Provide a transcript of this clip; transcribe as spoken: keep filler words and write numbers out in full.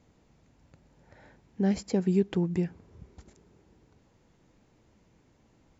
настя в ютубе